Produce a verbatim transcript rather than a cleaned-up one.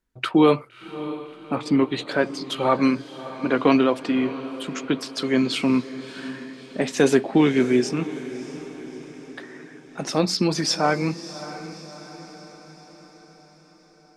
Tour noch die Möglichkeit zu haben, mit der Gondel auf die Zugspitze zu gehen, ist schon echt sehr, sehr cool gewesen. Ansonsten muss ich sagen,